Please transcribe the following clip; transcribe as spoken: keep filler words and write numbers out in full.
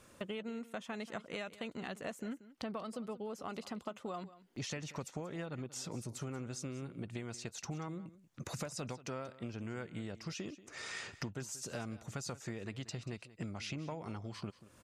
Wir reden wahrscheinlich auch eher trinken als essen, denn bei uns im Büro ist ordentlich Temperatur. Ich stelle dich kurz vor, ihr, damit unsere Zuhörer wissen, mit wem wir es jetzt zu tun haben. Professor Doktor Ingenieur Ilya Tuschi. Du bist ähm, Professor für Energietechnik im Maschinenbau an der Hochschule